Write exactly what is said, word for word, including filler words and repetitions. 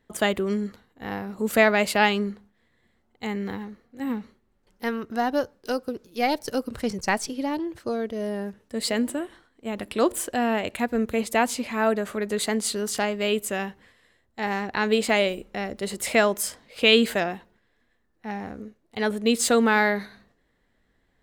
wat wij doen, uh, hoe ver wij zijn. En uh, ja... En we hebben ook een, jij hebt ook een presentatie gedaan voor de... docenten. Ja, dat klopt. Uh, ik heb een presentatie gehouden voor de docenten, zodat zij weten uh, aan wie zij uh, dus het geld geven. Uh, en dat het niet zomaar